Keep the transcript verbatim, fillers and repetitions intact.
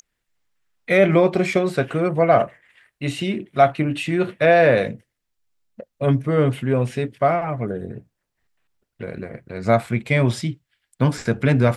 Et l'autre chose, c'est que, voilà, ici, la culture est un peu influencée par les, les, les- les Africains aussi. Donc, c'est plein